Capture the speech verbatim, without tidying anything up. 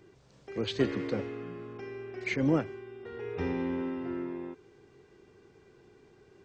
Rester tout le temps chez moi.